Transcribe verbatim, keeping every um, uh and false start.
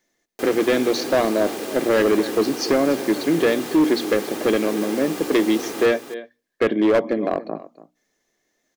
prevedendo standard e regole di esposizione più stringenti rispetto a quelle normalmente previste per gli open data.